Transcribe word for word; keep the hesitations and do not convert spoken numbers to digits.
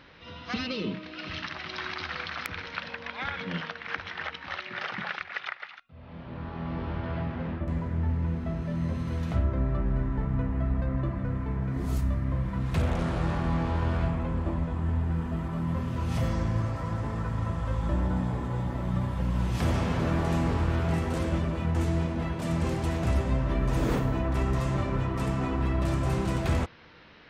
Sini.